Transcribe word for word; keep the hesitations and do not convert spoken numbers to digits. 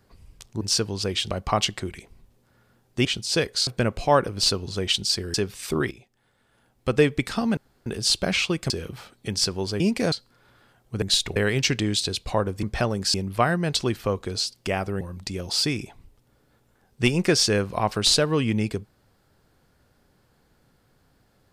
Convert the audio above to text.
Civilization by Pachacuti. The Ancient Six have been a part of a Civilization series, Civ three, but they've become especially competitive in Civilization. Incas, with story, they are introduced as part of the compelling, environmentally focused Gathering D L C. The Inca Civ offers several unique